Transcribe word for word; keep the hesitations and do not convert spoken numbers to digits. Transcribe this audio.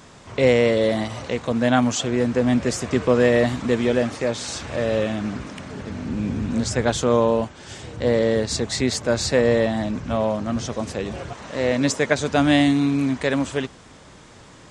Eh, eh, condenamos evidentemente este tipo de, de violencias, eh, en este caso eh, sexistas eh, no, no noso concello. Eh, neste caso tamén queremos felicitar